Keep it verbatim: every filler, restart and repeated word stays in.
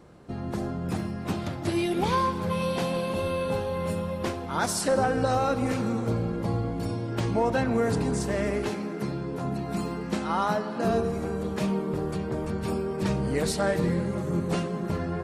Do you love me? I said I love you more than words can say. I love you, yes I do.